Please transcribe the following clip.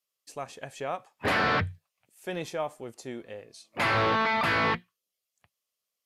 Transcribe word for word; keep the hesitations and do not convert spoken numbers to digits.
slash F sharp, finish off with two A's.